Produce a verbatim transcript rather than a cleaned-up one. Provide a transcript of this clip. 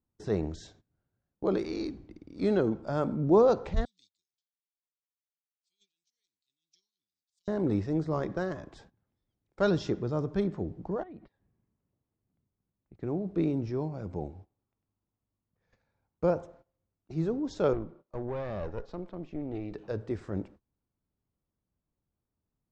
things. Well, it, you know, um, work can be family, things like that. Fellowship with other people, great. It can all be enjoyable. But he's also aware that sometimes you need a different